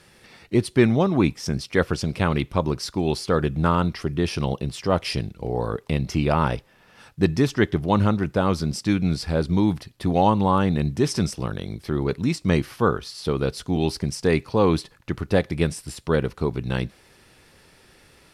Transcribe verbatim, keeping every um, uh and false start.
It's been one week since Jefferson County Public Schools started non-traditional instruction, or N T I. The district of one hundred thousand students has moved to online and distance learning through at least May first so that schools can stay closed to protect against the spread of COVID nineteen.